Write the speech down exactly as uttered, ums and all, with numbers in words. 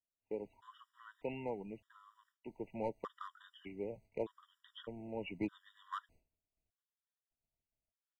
Съм много. Не тук в моята живея. Казвам, може би